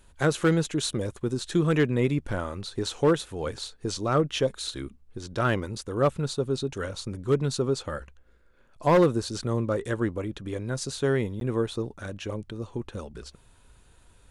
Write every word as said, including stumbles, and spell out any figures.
As for Mister Smith, with his two hundred eighty pounds, his hoarse voice, his loud check suit, his diamonds, the roughness of his address, and the goodness of his heart, all of this is known by everybody to be a necessary and universal adjunct of the hotel business.